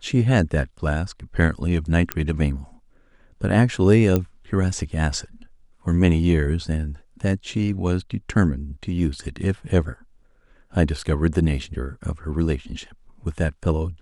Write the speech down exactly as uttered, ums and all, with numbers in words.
She had that flask, apparently of nitrate of amyl, but actually of prussic acid, for many years, and that she was determined to use it, if ever I discovered the nature of her relationship with that fellow